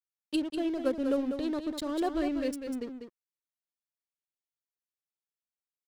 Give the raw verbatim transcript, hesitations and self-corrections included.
ఇరుకైన గదుల్లో ఉంటే నాకు చాలా భయం వేస్తుంది.